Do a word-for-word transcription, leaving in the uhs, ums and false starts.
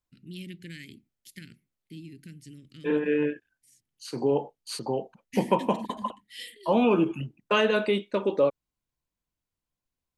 見えるくらい来たっていう感じの青森。えー、すご、すご。青森っていっかいだけ行ったことある。